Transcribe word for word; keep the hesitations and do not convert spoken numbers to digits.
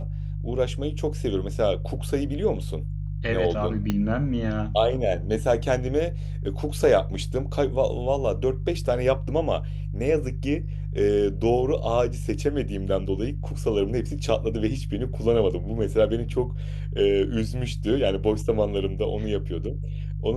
uğraşmayı çok seviyorum. Mesela kuksayı biliyor musun? Ne Evet olduğunu? abi, bilmem mi ya? Aynen. Mesela kendime e, kuksa yapmıştım. Kay- va- Valla dört beş tane yaptım ama ne yazık ki e, doğru ağacı seçemediğimden dolayı kuksalarımın hepsi çatladı ve hiçbirini kullanamadım. Bu mesela beni çok e, üzmüştü. Yani boş zamanlarımda onu yapıyordum. Onu